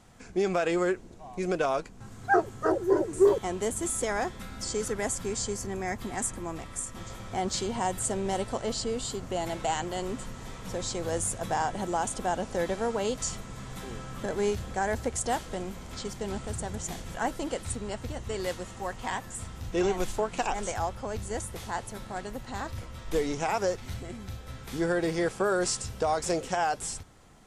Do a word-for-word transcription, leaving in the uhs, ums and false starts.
Me and Buddy, we're, he's my dog. And this is Sarah. She's a rescue. She's an American Eskimo mix. And she had some medical issues. She'd been abandoned, so she was about, had lost about a third of her weight. But we got her fixed up, and she's been with us ever since. I think it's significant. They live with four cats. They live with four cats? And they all coexist. The cats are part of the pack. There you have it. You heard it here first. Dogs and cats.